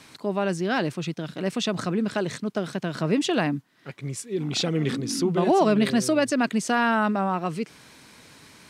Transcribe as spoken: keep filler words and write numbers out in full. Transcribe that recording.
קרובה לזירה, לאיפה שהמחבלים בכלל הכנו את הרכבים שלהם. משם הם נכנסו בעצם? ברור, הם נכנסו בעצם מהכניסה המערבית.